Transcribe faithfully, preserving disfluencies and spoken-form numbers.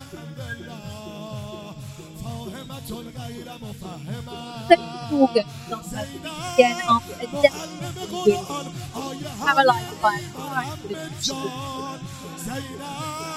Organ not again after a decade paralyzed by a crime.